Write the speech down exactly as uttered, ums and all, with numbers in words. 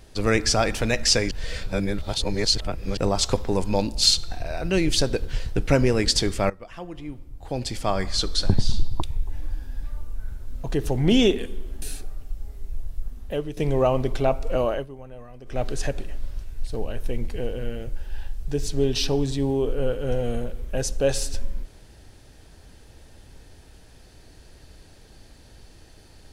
I'm very excited for next season, and in the last couple of months. I know you've said that the Premier League's too far, but how would you quantify success? Okay, for me, everything around the club, or everyone around the club is happy. So I think uh, this will shows you uh, uh, as best